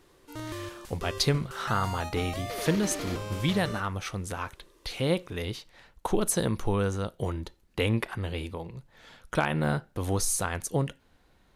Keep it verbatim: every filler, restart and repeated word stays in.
Und bei Tim Harmer Daily findest du, wie der Name schon sagt, täglich kurze Impulse und Denkanregungen, kleine Bewusstseins- und